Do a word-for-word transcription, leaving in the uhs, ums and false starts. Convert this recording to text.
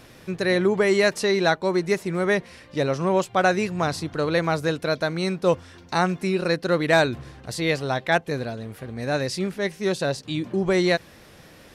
entre el V I H y la COVID diecinueve y a los nuevos paradigmas y problemas del tratamiento antirretroviral. Así es la Cátedra de Enfermedades Infecciosas y V I H